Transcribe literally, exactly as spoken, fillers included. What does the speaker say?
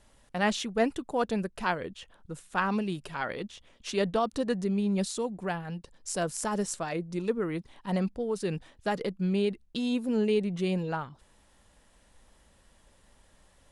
And as she went to court in the carriage, the family carriage, she adopted a demeanor so grand, self-satisfied, deliberate, and imposing that it made even Lady Jane laugh.